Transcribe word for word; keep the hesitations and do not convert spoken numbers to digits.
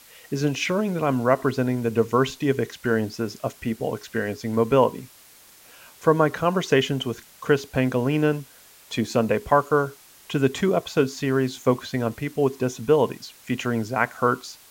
is ensuring that I'm representing the diversity of experiences of people experiencing mobility. From my conversations with Chris Pangilinan to Sunday Parker, to the two-episode series focusing on people with disabilities, featuring Zach Hertz